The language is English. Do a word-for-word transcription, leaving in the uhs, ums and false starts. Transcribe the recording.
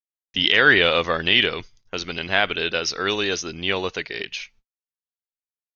The area of Arnedo has been inhabited as early as the Neolithic age.